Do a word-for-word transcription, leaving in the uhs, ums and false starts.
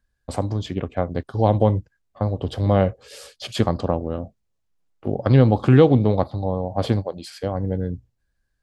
삼 분씩 이렇게 하는데 그거 한번 하는 것도 정말 쉽지가 않더라고요. 또 아니면 뭐 근력 운동 같은 거 하시는 건 있으세요? 아니면은